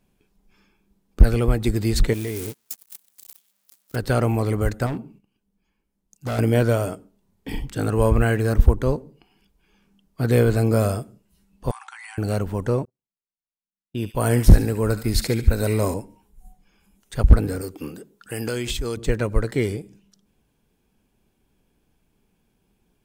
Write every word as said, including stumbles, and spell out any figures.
ప్రజల మధ్యకి తీసుకెళ్ళి ప్రచారం మొదలు పెడతాం. దాని మీద చంద్రబాబు నాయుడు గారి ఫోటో, అదేవిధంగా పవన్ కళ్యాణ్ గారి ఫోటో, ఈ పాయింట్స్ అన్నీ కూడా తీసుకెళ్ళి ప్రజల్లో చెప్పడం జరుగుతుంది. రెండో ఇష్యూ వచ్చేటప్పటికి